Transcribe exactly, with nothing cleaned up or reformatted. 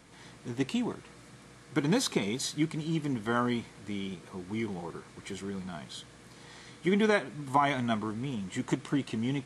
the keyword. But in this case, you can even vary the wheel order, which is really nice. You can do that via a number of means. You could pre-communicate